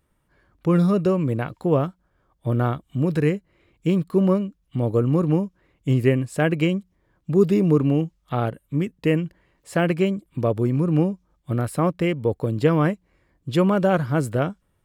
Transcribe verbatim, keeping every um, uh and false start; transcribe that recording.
ᱯᱟᱹᱲᱦᱟᱹ ᱫᱚ ᱢᱮᱱᱟᱜ ᱠᱚᱣᱟ ᱾ ᱚᱱᱟ ᱢᱩᱫᱽᱨᱮ ᱤᱧ ᱠᱩᱢᱟᱹᱝ ᱢᱚᱝᱜᱚᱞ ᱢᱩᱨᱢᱩ, ᱤᱧᱨᱮᱱ ᱥᱟᱰᱜᱮᱧ ᱵᱩᱫᱤ ᱢᱩᱨᱢᱩ ᱟᱨ ᱢᱤᱫᱴᱮᱱ ᱥᱟᱰᱜᱮᱧ ᱵᱟᱵᱩᱭ ᱢᱩᱨᱢᱩ, ᱚᱱᱟ ᱥᱟᱣᱛᱮ ᱵᱚᱠᱚᱧ ᱡᱟᱣᱟᱭ ᱡᱚᱢᱟᱫᱟᱨ ᱦᱟᱸᱥᱫᱟ ᱾